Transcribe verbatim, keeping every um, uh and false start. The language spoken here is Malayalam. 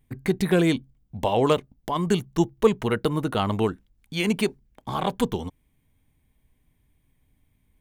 ക്രിക്കറ്റ് കളിയിൽ ബൗളർ പന്തിൽ തുപ്പൽ പുരട്ടുന്നത് കാണുമ്പോൾ എനിക്ക് അറപ്പ് തോന്നും.